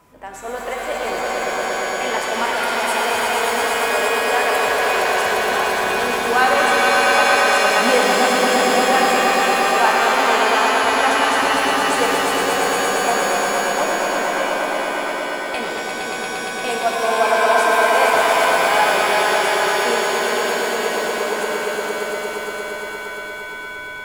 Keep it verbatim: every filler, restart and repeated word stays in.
Tan solo trece en, en las comarcas en cuanto a la población